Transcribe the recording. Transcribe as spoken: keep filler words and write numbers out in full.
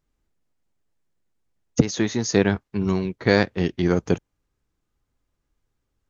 Si soy sincero, nunca he ido a terapia.